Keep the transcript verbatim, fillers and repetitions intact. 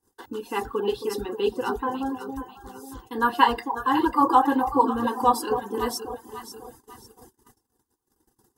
Nu ga ik gewoon lichtjes mijn beker afhalen. En dan ga ik eigenlijk ook altijd nog gewoon met mijn kwast over de rest.